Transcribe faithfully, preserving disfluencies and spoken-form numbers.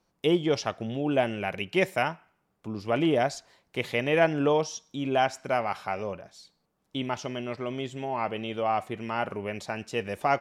Ellos acumulan la riqueza, plusvalías, que generan los y las trabajadoras. Y más o menos lo mismo ha venido a afirmar Rubén Sánchez de Facua